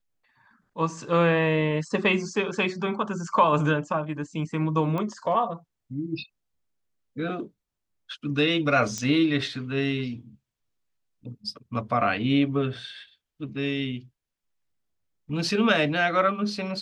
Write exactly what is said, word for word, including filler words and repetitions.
Você, é, você fez o seu, você estudou em quantas escolas durante a sua vida, assim? Você mudou muito de escola? Ixi, eu estudei em Brasília, estudei na Paraíba, estudei no ensino médio, né? Agora no ensino